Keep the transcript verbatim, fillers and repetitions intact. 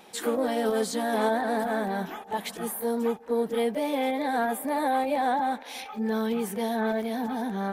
Shko e o ža, pak što sam upotrebena snaja, no izgarja.